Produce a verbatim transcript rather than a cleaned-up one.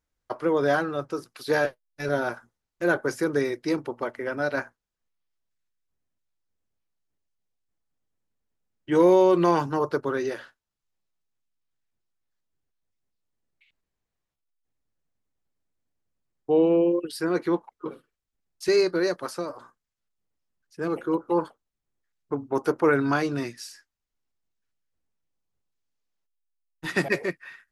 a prueba de Arnold, entonces pues ya era, era cuestión de tiempo para que ganara. Yo no, no voté por ella. Por, si no me equivoco, sí, pero ya pasó. Si no me equivoco, voté por el Maynes.